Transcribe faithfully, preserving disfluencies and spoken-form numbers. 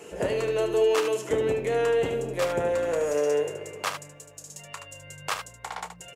Ain't another one, no screaming gang, gang.